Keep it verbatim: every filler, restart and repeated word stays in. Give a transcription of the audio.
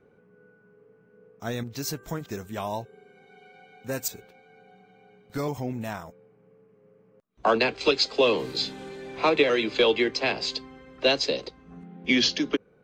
I am disappointed of y'all. That's it. Go home now. Our Netflix clones. How dare you failed your test. That's it. You stupid.